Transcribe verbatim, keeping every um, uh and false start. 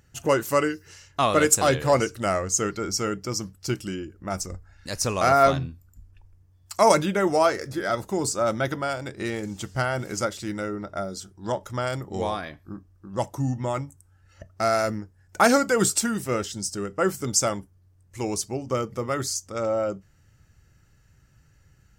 It's quite funny. Oh, but it's hilarious. Iconic now, so it, so it doesn't particularly matter. That's a lot um, of fun. Oh, and you know why? Yeah, of course, uh, Mega Man in Japan is actually known as Rockman or why? R- Rokuman. Um, I heard there was two versions to it. Both of them sound plausible. The the most uh,